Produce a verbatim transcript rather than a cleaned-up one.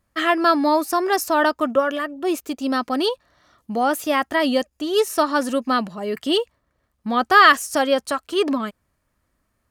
पाहाडमा मौसम र सडकको डरलाग्दो स्थितिमा पनि बस यात्रा यति सहज रूपमा भयो कि म त आश्चर्यचकित भएँ!